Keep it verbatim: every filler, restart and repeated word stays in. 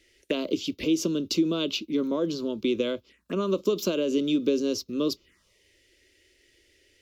that if you pay someone too much, your margins won't be there. And on the flip side, as a new business, most